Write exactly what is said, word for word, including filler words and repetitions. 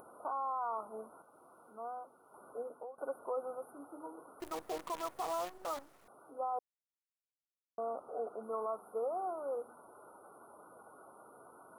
carro, né? E outras coisas assim que não, que não tem como eu falar não. E aí, é, o, o meu lazer